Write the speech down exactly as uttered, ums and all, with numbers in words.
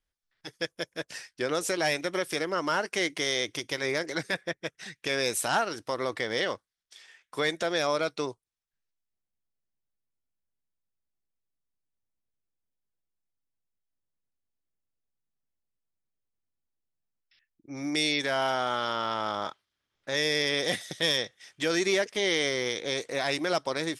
Yo no sé, la gente prefiere mamar que, que, que, que le digan que, que besar, por lo que veo. Cuéntame ahora tú. Mira, eh, yo diría que eh, eh, ahí me la pones